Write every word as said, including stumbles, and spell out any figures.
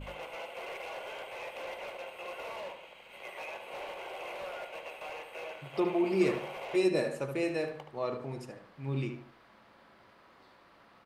तो मूली है, सफेद है, सफेद है और पूंछ है, मूली।